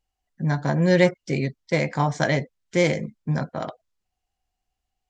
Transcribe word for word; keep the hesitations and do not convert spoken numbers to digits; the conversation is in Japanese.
なんか濡れって言って買わされて、なんか